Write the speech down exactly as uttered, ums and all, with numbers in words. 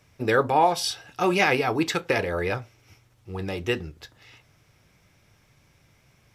Their boss, oh yeah, yeah, we took that area, when they didn't.